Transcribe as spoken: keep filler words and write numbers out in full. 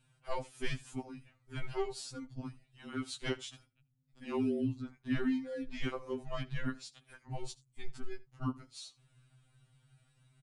How faithfully and how simply you have sketched the old endearing idea of my dearest and most intimate purpose.